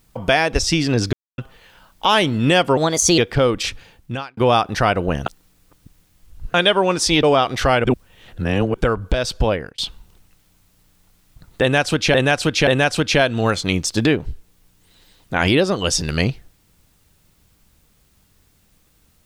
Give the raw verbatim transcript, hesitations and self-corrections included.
how bad the season is going, I never want to see a coach not go out and try to win. I never want to see it go out and try to win, and then with their best players. And that's what Chad, and that's what Chad, and that's what Chad Morris needs to do. Now, he doesn't listen to me.